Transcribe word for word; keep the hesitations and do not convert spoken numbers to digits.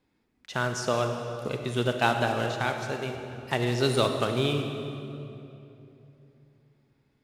چند سال تو اپیزود قبل دربارش حرف زدیم. علیرضا زاکانی